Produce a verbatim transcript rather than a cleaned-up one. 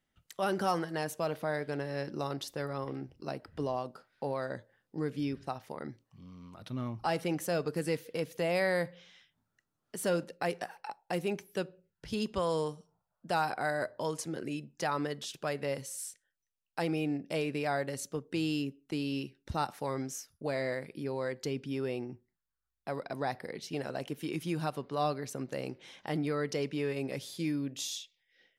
Well, I'm calling it now. Spotify are going to launch their own like blog or review platform. Mm, I don't know. I think so, because if if they're so, I I think the people that are ultimately damaged by this, I mean, A, the artists, but B, the platforms where you're debuting a, a record. You know, like if you if you have a blog or something and you're debuting a huge